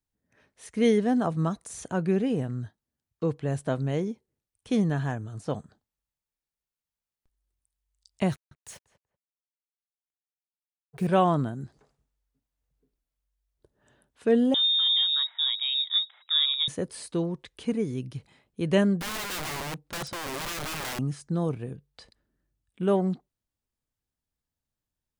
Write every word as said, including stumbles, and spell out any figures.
Skriven av Mats Agurén. Uppläst av mig, Kina Hermansson. ett. Granen. För länge ett stort krig i den del av Europa som var längst norrut. Långt